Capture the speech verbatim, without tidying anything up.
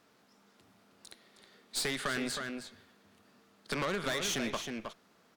See, friends, the motivation